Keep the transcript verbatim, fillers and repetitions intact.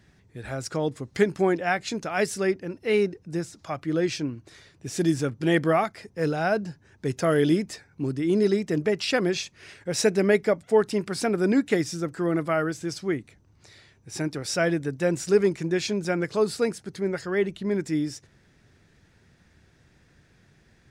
It has called for pinpoint action to isolate and aid this population. The cities of Bnei Brak, Elad, Beitar Illit, Modi'in Illit, and Beit Shemesh are said to make up fourteen percent of the new cases of coronavirus this week. The center cited the dense living conditions and the close links between the Haredi communities